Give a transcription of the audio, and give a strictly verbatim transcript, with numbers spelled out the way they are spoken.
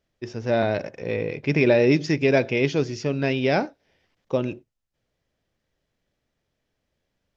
Es, o sea, eh, viste que la de DeepSeek era que ellos hicieron una I A con...